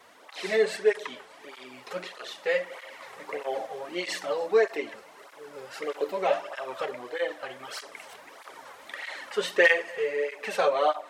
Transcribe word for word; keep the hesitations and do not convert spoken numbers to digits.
記念すべき時としてこのイースターを覚えている、そのことが分かるのであります。そして、えー、今朝は